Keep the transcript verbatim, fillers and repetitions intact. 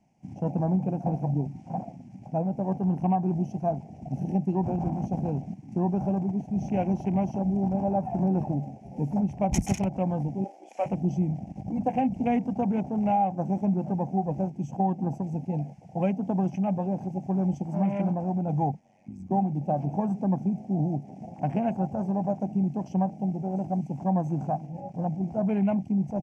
שאתה מאמין כלך לכבדו. חייב אתה רואה את המלחמה בלבוש אחד, אחרי כן תראו בערך בלבוש אחר, תראו בכלל בלבוש שלישי, הרי שמה שאמרו אומר עליו כמלך הוא, לפי משפט השכל אתה אומר זאת, משפט הכושים. ייתכן כי ראית אותו בהיותו נער, ואחרי כן בהיותו בחור, ואחרי זה תשחוט לסוף זקן, או ראית אותו בראשונה בריא, אחרי זה חולה משך זמן שאתה מראה בנגו, לסגור מדותיו, בכל זאת המחליט הוא הוא. אכן ההחלטה זו לא באת כי מתוך שמעת אותו מדבר אליך מצווך מזריך, אולם פולטה בין אינם כי מצד